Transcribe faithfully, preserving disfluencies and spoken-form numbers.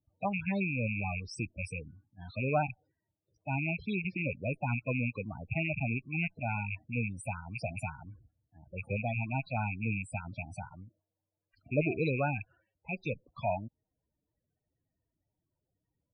ต้องให้เงินเรา สิบเปอร์เซ็นต์ นะเขาเรียกว่าตามหน้าที่ที่กำหนดไว้ตามประมวลกฎหมายแพ่งและพาณิชย์มาตราหนึ่งสามสองสามไปค้นได้ทางมาตราหนึ่งสามสองสามระบุไว้เลยว่าถ้าเก็บของ